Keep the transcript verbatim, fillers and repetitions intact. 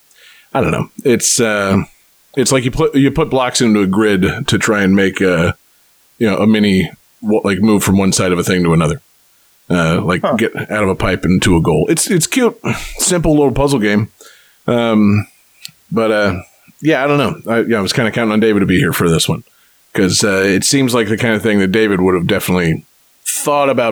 I don't know. It's uh, it's like you put you put blocks into a grid to try and make a you know a mini like move from one side of a thing to another, uh, like huh. get out of a pipe into a goal. It's it's cute, simple little puzzle game, um, but uh, yeah, I don't know. I, yeah, I was kind of counting on David to be here for this one because uh, it seems like the kind of thing that David would have definitely thought about